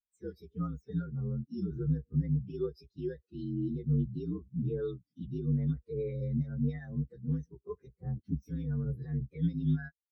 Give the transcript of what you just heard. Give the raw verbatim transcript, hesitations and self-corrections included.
se očekivano sve normalno. Iluzorno je po meni bilo očekivati jednu idilu, jer idilu nemate, nema nijedan unutar Domovinskog pokreta, funkcioniramo na zdravim temeljima.